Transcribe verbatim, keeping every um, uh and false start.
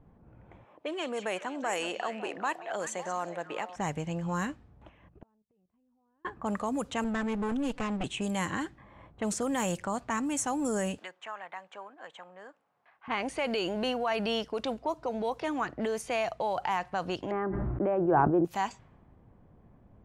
Đến ngày mười bảy tháng bảy, ông bị bắt ở Sài Gòn và bị áp giải về Thanh Hóa. Còn có một trăm ba mươi tư nghi can bị truy nã. Trong số này có tám mươi sáu người được cho là đang trốn ở trong nước. Hãng xe điện bê i đê của Trung Quốc công bố kế hoạch đưa xe ồ ạt vào Việt Nam, đe dọa VinFast.